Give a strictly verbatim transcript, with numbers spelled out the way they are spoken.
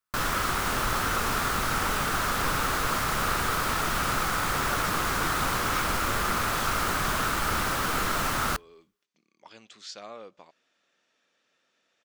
Euh, rien de tout ça. Euh, par...